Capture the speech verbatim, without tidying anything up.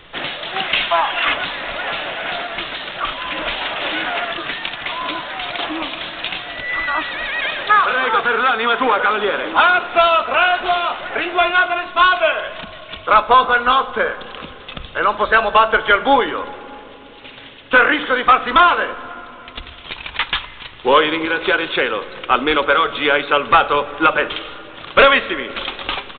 Prego per l'anima tua, cavaliere. Alzo, tregua, ringuainate le spade. Tra poco è notte e non possiamo batterci al buio. C'è il rischio di farsi male. Puoi ringraziare il cielo, almeno per oggi hai salvato la pelle. Bravissimi!